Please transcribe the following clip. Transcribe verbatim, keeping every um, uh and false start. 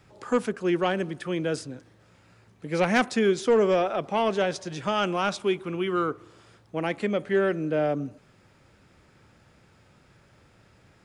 perfectly right in between, doesn't it? Because I have to sort of uh, apologize to John last week when we were, when I came up here and um,